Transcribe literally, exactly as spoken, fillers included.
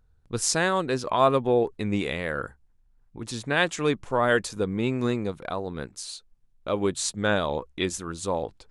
The sound is audible in the air, which is naturally prior to the mingling of elements, of which smell is the result.